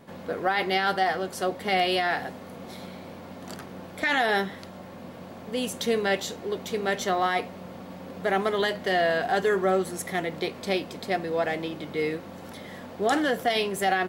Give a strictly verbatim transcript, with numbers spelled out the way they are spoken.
But right now that looks okay. Uh, kind of, these too much look too much alike. But I'm going to let the other roses kind of dictate to tell me what I need to do. One of the things that I'm